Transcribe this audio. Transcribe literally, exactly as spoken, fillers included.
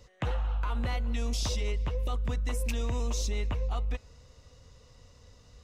I'm that new shit, fuck with this new shit. Up in